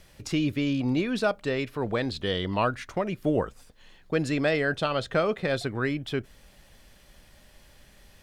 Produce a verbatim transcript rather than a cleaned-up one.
T V news update for Wednesday, March twenty-fourth. Quincy Mayor Thomas Koch has agreed to